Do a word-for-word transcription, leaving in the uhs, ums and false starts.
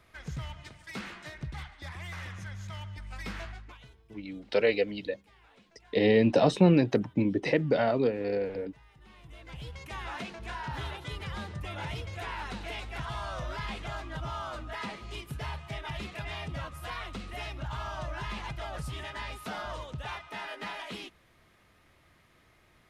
وبطريقه جميله. آه، انت اصلا انت بت- بتحب آه،